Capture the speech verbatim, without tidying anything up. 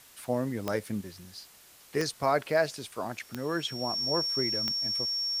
transform your life and business. This podcast is for entrepreneurs who want more freedom and fulfillment